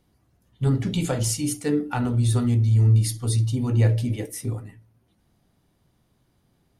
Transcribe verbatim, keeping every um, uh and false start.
Non tutti i file system hanno bisogno di un dispositivo di archiviazione.